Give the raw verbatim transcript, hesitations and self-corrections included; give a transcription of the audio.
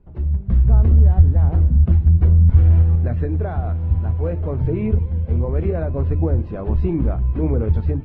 Cambiala. Las entradas las podés conseguir en Gomería La Consecuencia, Bocinga, número ochocientos.